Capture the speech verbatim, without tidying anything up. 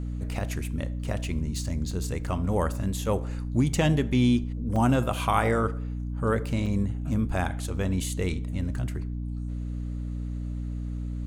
a catcher's mitt catching these things as they come north. And so we tend to be one of the higher hurricane impacts of any state in the country.